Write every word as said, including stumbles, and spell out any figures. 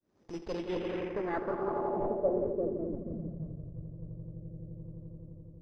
click करेंगे तो यहाँ पर